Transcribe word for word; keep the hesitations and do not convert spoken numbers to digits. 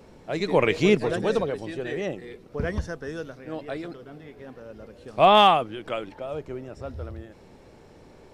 Hay que corregir, por supuesto, para que funcione bien. Eh, por año se ha pedido las regalías no, hay un... grande que quedan para la región. Ah, cada, cada vez que venía Salta la